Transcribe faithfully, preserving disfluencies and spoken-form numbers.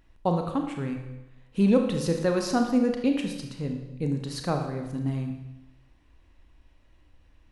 On the contrary, he looked as if there was something that interested him in the discovery of the name.